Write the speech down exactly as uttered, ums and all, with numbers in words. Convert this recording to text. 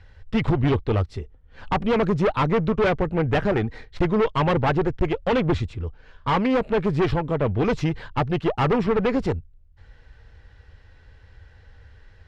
কি খুব বিরক্ত লাগছে। আপনি আমাকে যে আগের দুটো অ্যাপার্টমেন্ট দেখালেন সেগুলো আমার বাজেটের থেকে অনেক বেশি ছিল। আমি আপনাকে যে সংখ্যাটা বলেছি আপনি কি আদৌ সেটা দেখেছেন?